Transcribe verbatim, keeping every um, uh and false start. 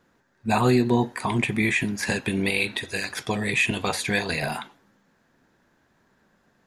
Valuable contributions have been made to the exploration of Australia.